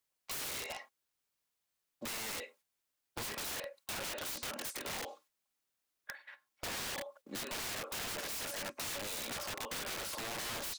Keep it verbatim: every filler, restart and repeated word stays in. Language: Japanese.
で、おせっかいアルバイトしてたんですけど、その、自分の会社した先輩に、そのことを相談し